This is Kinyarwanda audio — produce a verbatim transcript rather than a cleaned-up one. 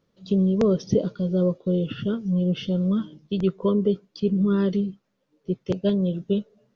Abakinnyi bose akazabakoresha mu irushanwa ry'igikombe cy'Intwari riteganyijwe